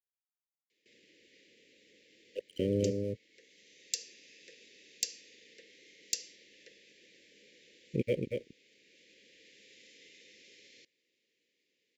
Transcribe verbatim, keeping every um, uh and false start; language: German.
Äh, ja, ja.